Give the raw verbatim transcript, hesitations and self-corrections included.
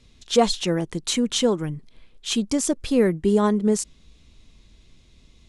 gesture at the two children, she disappeared beyond Miss